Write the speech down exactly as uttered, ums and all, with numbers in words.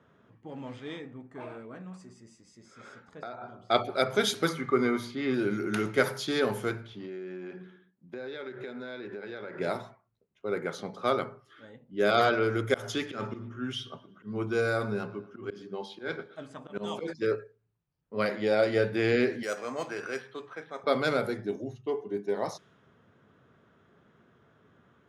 pour manger. Donc, euh, ouais, non, c'est c'est- c'est- c'est- c'est- c'est très Ah, agréable. ap- Après, je sais pas si tu connais aussi le, le quartier en fait qui est derrière le canal et derrière la gare. Tu vois la gare centrale. Ouais. Il y a le, le quartier qui est un peu plus, un peu plus moderne et un peu plus résidentiel. Amsterdam Mais en fait, Nord. il y a, ouais, il y a, il y a des, il y a vraiment des restos très sympas, même avec des rooftops ou des terrasses.